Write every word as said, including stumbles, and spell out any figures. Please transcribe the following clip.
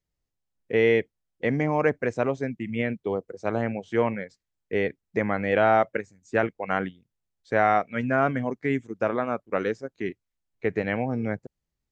Eh, es mejor expresar los sentimientos, expresar las emociones eh, de manera presencial con alguien. O sea, no hay nada mejor que disfrutar la naturaleza que, que tenemos en nuestra